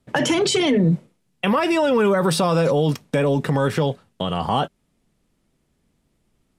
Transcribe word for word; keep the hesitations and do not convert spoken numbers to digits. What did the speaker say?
Attention. Am I the only one who ever saw that old that old commercial on a hot